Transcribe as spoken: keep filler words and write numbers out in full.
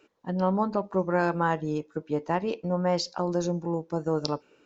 En el món del programari propietari, només el desenvolupador de l'aplicació